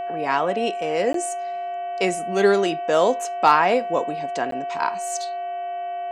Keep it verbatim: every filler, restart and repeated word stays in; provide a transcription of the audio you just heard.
reality is, is literally built by what we have done in the past.